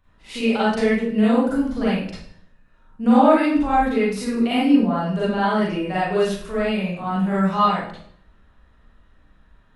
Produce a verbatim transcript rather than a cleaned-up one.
She uttered no complaint, nor imparted to anyone the malady that was preying on her heart.